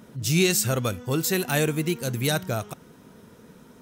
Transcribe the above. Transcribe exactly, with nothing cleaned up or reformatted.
GS herbal wholesale Ayurvedic अद्वियात का